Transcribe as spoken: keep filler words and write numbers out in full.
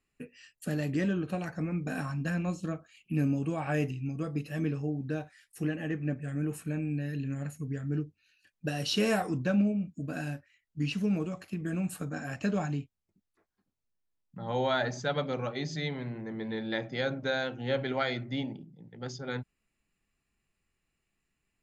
فالاجيال اللي طالعه كمان بقى عندها نظره ان الموضوع عادي، الموضوع بيتعمل اهو، ده فلان قريبنا بيعمله، فلان اللي نعرفه بيعمله، بقى شائع قدامهم، وبقى بيشوفوا الموضوع كتير بعينهم، فبقى اعتادوا عليه. ما هو السبب الرئيسي من من الاعتياد ده غياب الوعي الديني، إن مثلا